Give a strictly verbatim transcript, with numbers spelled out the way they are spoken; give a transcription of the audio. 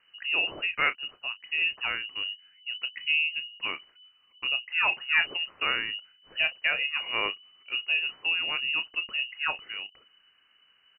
The only version of Kid Timeless is the Kid book. But the calcium says that area is the only one used to take calcium.